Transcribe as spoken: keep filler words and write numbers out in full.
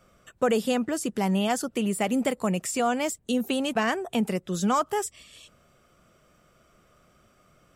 Por ejemplo, si planeas utilizar interconexiones InfiniBand entre tus notas